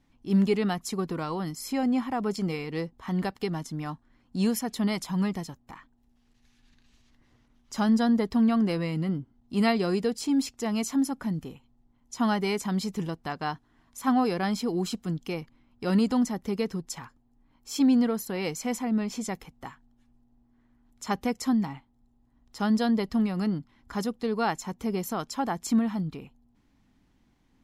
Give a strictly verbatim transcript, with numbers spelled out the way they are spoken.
임기를 마치고 돌아온 수연이 할아버지 내외를 반갑게 맞으며 이웃사촌의 정을 다졌다. 전 전 대통령 내외에는 이날 여의도 취임식장에 참석한 뒤 청와대에 잠시 들렀다가 상호 열한 시 오십 분께 연희동 자택에 도착, 시민으로서의 새 삶을 시작했다. 자택 첫날, 전 전 대통령은 가족들과 자택에서 첫 아침을 한 뒤